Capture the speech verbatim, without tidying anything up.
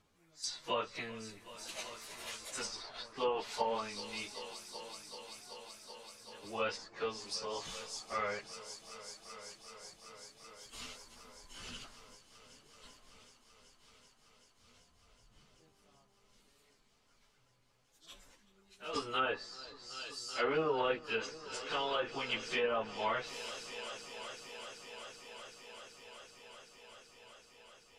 It's fucking just slow falling me. West kills himself. Alright. That was nice. I really like this. It's kind of like when you bait on Mars.